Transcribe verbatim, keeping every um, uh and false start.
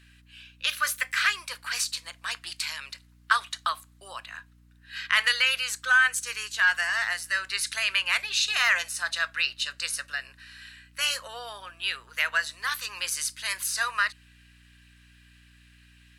It was the kind of question that might be termed out of order, and the ladies glanced at each other as though disclaiming any share in such a breach of discipline. They all knew there was nothing Missus Plinth so much